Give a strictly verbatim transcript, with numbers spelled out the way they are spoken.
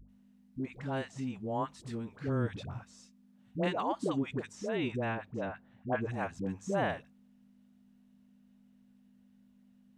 because he wants to encourage us. And also we could say that, uh, as it has been said,